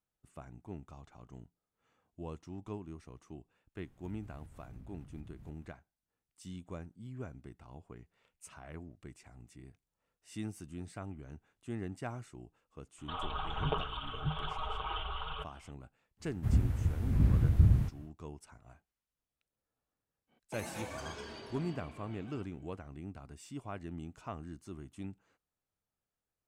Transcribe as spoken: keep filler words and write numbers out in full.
反共高潮中，我竹沟留守处被国民党反共军队攻占，机关医院被捣毁，财物被抢劫，新四军伤员、军人家属和群众两百余人被杀伤，发生了震惊全国的竹沟惨案。在西华，国民党方面勒令我党领导的西华人民抗日自卫军